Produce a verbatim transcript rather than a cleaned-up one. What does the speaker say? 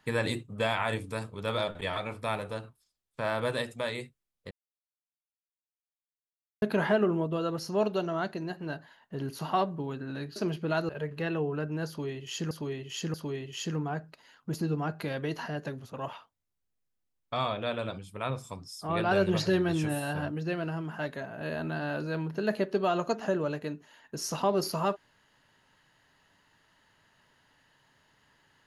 كده لقيت ده عارف ده وده بقى بيعرف ده على ده. فبدأت بقى ايه. فكرة حلو الموضوع ده، بس برضه انا معاك ان احنا الصحاب وال لسه مش بالعادة رجالة وولاد ناس ويشيلوا ويشيلوا ويشيلوا معاك ويسندوا معاك بقية حياتك بصراحة. اه لا لا لا، مش بالعدد خالص اه بجد، يعني العدد مش الواحد دايما بيشوف. آه، مش دايما اهم حاجة. انا زي ما قلت لك هي بتبقى علاقات حلوة، لكن الصحاب الصحاب